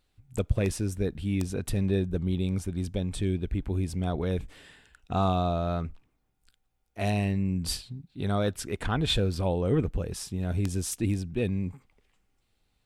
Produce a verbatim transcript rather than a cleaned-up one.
the places that he's attended, the meetings that he's been to, the people he's met with. Uh, and, you know, it's it kind of shows all over the place. You know, he's a, he's been